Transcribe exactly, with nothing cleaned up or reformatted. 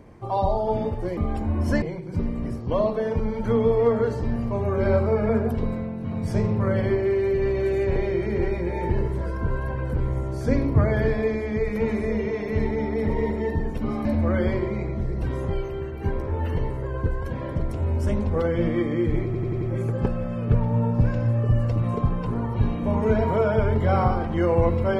All things, sing, His love endures forever. Sing praise, sing praise, sing praise, sing praise. Forever, God, your faith.